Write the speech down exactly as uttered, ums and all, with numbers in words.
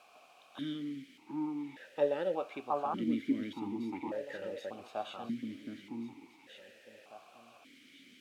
Um, um, a lot of what people come to me for is almost like a confession.